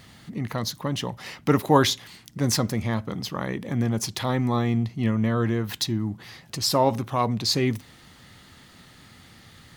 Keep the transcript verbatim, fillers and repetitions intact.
inconsequential. But of course, then something happens, right? And then it's a timeline, you know, narrative to to solve the problem, to save